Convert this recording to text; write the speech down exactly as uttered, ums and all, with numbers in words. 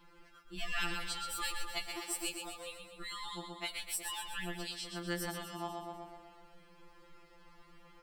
Yeah, which is like technically the only real, and it's not a rotation of this at all.